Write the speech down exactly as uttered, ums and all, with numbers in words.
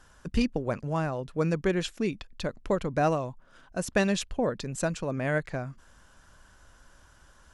The people went wild when the British fleet took Portobello, a Spanish port in Central America.